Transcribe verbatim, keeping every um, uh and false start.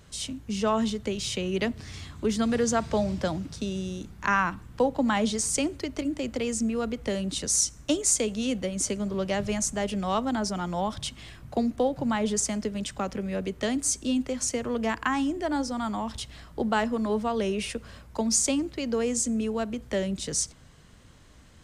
Jorge Teixeira. Os números apontam que há pouco mais de cento e trinta e três mil habitantes. Em seguida, em segundo lugar, vem a Cidade Nova, na Zona Norte, com pouco mais de cento e vinte e quatro mil habitantes. E em terceiro lugar, ainda na Zona Norte, o bairro Novo Aleixo, com cento e dois mil habitantes.